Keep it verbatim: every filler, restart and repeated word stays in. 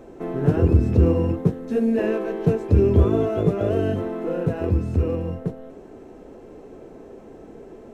I was told to never trust a woman, but I was so